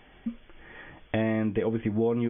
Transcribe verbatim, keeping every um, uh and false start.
and they obviously warn you